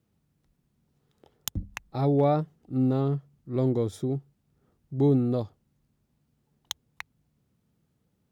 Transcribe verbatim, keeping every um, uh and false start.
Awa na longgosu bunno